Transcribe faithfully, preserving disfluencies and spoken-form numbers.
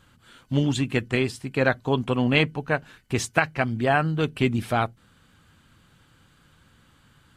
Musiche e testi che raccontano un'epoca che sta cambiando e che di fatto